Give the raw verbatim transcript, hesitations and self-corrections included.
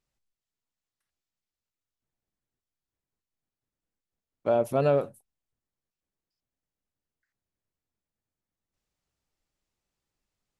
ف- فانا